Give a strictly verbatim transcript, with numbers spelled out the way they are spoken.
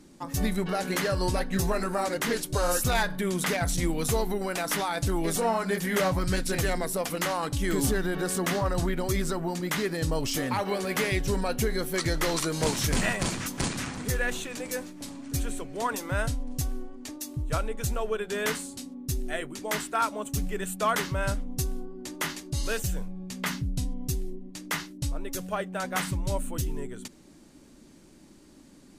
Leave you black and yellow like you run around in Pittsburgh. Slap dudes gas you, it's over when I slide through. It's on if you ever mention damn myself an on cue. Consider this a warning, we don't ease up when we get in motion. I will engage when my trigger finger goes in motion. Hey, you hear that shit, nigga? It's just a warning, man. Y'all niggas know what it is. Hey, we won't stop once we get it started, man. Listen, my nigga Python got some more for you niggas.